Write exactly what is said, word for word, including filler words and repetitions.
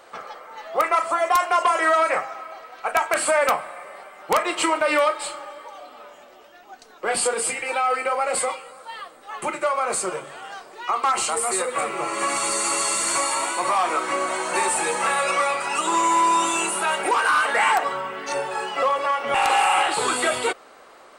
We're not afraid of nobody around here. And that me say no. What did you in the youth? Rest of the C D now read over there, so. Put it over there, so then. I'm not sure that's it. My brother, this is what are they?